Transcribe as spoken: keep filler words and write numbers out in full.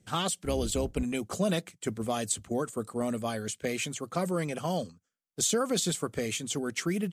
hospital has opened a new clinic to provide support for coronavirus patients recovering at home. The service is for patients who are treated